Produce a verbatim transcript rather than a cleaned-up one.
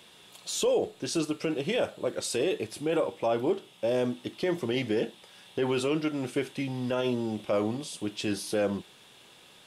So this is the printer here. Like I say, it's made out of plywood. Um, it came from eBay. It was one hundred and fifty-nine pounds, which is um,